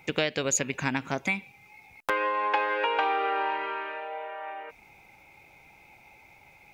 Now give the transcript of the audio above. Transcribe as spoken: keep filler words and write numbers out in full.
चुका है, तो बस अभी खाना खाते हैं।